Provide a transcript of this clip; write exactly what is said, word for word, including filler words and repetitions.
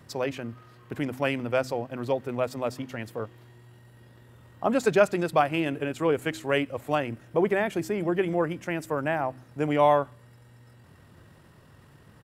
insulation between the flame and the vessel and result in less and less heat transfer. I'm just adjusting this by hand, and it's really a fixed rate of flame. But we can actually see we're getting more heat transfer now than we are